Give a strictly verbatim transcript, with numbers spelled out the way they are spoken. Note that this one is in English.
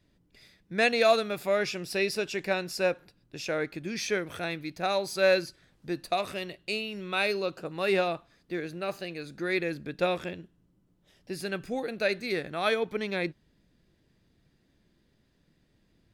Many other Mefarshim say such a concept. The Shari Kedusha, Reb Chaim Vital says, B'tachin ein maila kamayha. There is nothing as great as B'tachin. This is an important idea, an eye-opening idea.